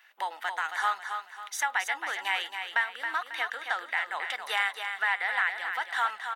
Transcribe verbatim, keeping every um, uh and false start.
bụng và toàn thân. Sau bảy đến mười ngày, ban biến mất theo thứ tự đã nổi trên da và để lại những vết thâm